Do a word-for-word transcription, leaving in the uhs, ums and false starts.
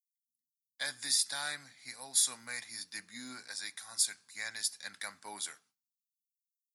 At this time he also made his debut as a concert pianist and composer.